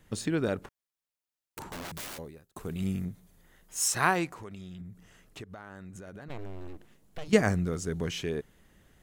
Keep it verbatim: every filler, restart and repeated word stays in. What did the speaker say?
رو در باید کنیم، سعی کنیم که بند زدنمون یه اندازه باشه